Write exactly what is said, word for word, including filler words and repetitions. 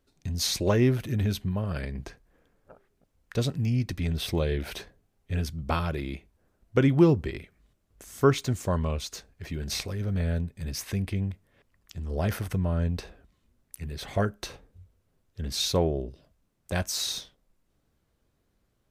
enslaved in his mind doesn't need to be enslaved in his body, but he will be. First and foremost, if you enslave a man in his thinking, in the life of the mind, in his heart, in his soul, that's